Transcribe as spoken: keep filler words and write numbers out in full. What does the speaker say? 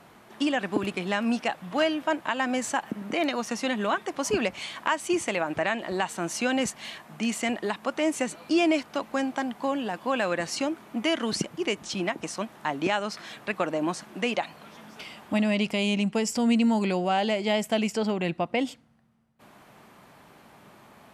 y la República Islámica vuelvan a la mesa de negociaciones lo antes posible. Así se levantarán las sanciones, dicen las potencias, y en esto cuentan con la colaboración de Rusia y de China, que son aliados, recordemos, de Irán. Bueno, Erika, ¿y el impuesto mínimo global ya está listo sobre el papel?